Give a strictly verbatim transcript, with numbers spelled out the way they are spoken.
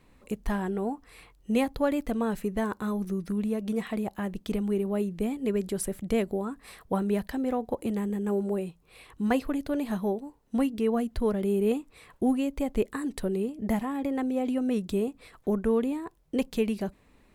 ĩtano nĩ atwarĩte maabithaa a ũthuthuria nginya harĩa athikire mwĩrĩ wa ithe nĩwe Joseph Ndegwa wa mĩaka mĩrongo ĩnana na ũmwe. Maihũrĩtwo nĩ hahũ, mũingĩ wa itũra rĩrĩ ugĩte atĩ Anthony ndararĩ na mĩario mĩingĩ, ũndũ ũrĩa nĩ kĩriga